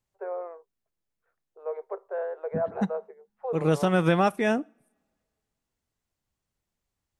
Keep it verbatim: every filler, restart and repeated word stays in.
Lo que importa es lo que da plata. Así que, por razones de mafia.